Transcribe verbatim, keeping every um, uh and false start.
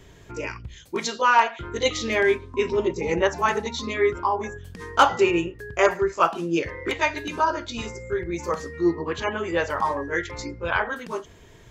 down, which is why the dictionary is limited, and that's why the dictionary is always updating every fucking year. In fact, if you bother to use the free resource of Google, which I know you guys are all allergic to, but I really want you